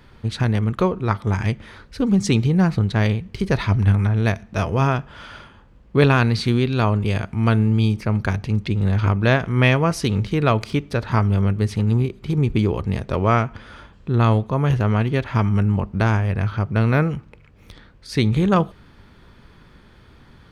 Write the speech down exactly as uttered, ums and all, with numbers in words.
ฟังก์ชันเนี่ยมันก็หลากหลายซึ่งเป็นสิ่งที่น่าสนใจที่จะทำทั้งนั้นแหละแต่ว่าเวลาในชีวิตเราเนี่ยมันมีจำกัดจริงๆนะครับและแม้ว่าสิ่งที่เราคิดจะทำเนี่ยมันเป็นสิ่งที่ที่มีประโยชน์เนี่ยแต่ว่าเราก็ไม่สามารถที่จะทำมันหมดได้นะครับดังนั้นสิ่งที่เรา